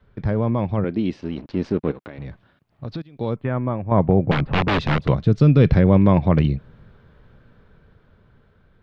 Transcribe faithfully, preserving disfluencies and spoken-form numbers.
台湾漫画的历史引进是否有概念？啊，最近国家漫画博物馆筹备小组啊，就针对台湾漫画的引